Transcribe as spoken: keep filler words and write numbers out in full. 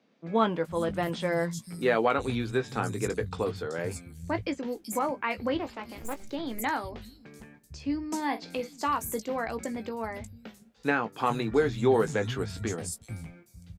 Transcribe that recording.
wonderful adventure. Yeah, why don't we use this time to get a bit closer, eh? What is... Whoa, I... Wait a second. What's game? No. Too much. Hey, stop. The door. Open the door. Now, Pomni, where's your adventurous spirit?